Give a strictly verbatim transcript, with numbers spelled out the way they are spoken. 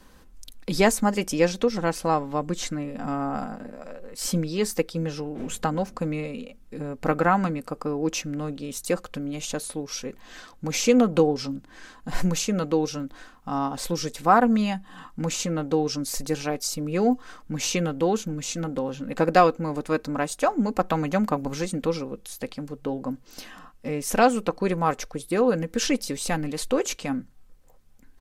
Я, смотрите, я же тоже росла в обычной э, семье с такими же установками, э, программами, как и очень многие из тех, кто меня сейчас слушает. Мужчина должен, мужчина должен э, служить в армии, мужчина должен содержать семью, мужчина должен, мужчина должен. И когда вот мы вот в этом растем, мы потом идем как бы в жизнь тоже вот с таким вот долгом. И сразу такую ремарочку сделаю. Напишите у себя на листочке,